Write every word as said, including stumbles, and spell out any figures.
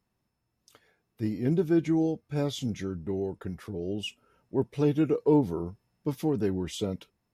The individual passenger door controls were plated over before they were sent.